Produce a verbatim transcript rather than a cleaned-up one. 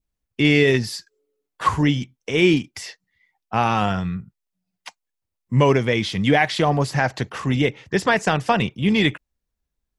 is create um, motivation. You actually almost have to create. This might sound funny. You need to